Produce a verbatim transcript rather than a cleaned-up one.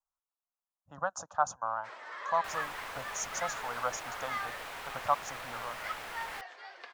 He rents a catamaran, clumsily but successfully rescues David, and becomes a hero.